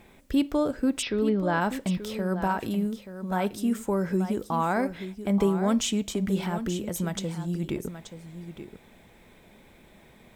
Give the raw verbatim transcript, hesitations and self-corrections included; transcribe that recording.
People who truly People love who and truly care about you, care about like you for who like you are, who you and they are, want you to be happy as much as you do.